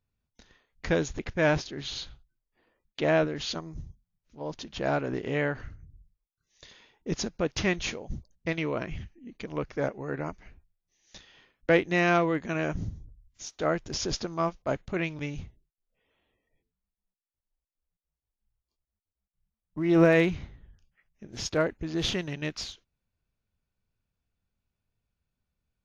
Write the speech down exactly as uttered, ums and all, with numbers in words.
because the capacitors gather some voltage out of the air. It's a potential. Anyway, you can look that word up. Right now we're going to start the system off by putting the relay in the start position, and it's